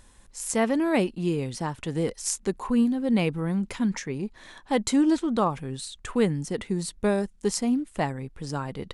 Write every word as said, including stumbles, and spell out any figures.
Seven or eight years after this, the queen of a neighbouring country had two little daughters, twins, at whose birth the same fairy presided.